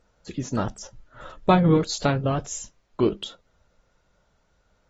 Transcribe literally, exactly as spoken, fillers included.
is not, by world standards, good.